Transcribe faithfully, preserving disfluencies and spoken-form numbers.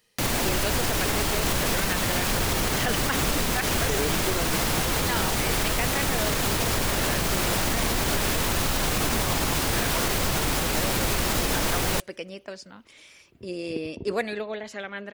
Y entonces aparte que empezaron a grabar no, me, me encantan los hasta unos pequeñitos, ¿no? Y, y bueno, y luego la salamandra